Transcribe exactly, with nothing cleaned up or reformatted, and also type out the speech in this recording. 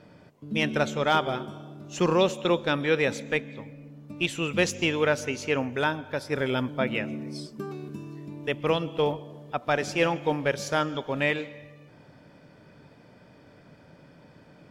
Mientras oraba, su rostro cambió de aspecto y sus vestiduras se hicieron blancas y relampagueantes. De pronto aparecieron conversando con él